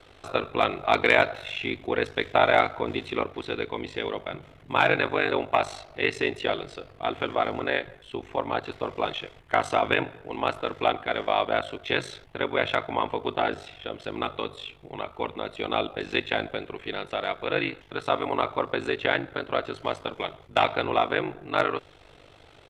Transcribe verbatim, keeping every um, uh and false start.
masterplan agreat și cu respectarea condițiilor puse de Comisia Europeană. Mai are nevoie de un pas esențial însă, altfel va rămâne sub forma acestor planșe. Ca să avem un masterplan care va avea succes, trebuie, așa cum am făcut azi și am semnat toți un acord național pe zece ani pentru finanțarea apărării, trebuie să avem un acord pe zece ani pentru acest masterplan. Dacă nu-l avem, n-are rost